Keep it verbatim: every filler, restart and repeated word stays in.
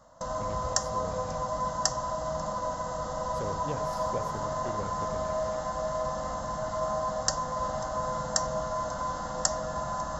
So yes, that's a good way of putting it.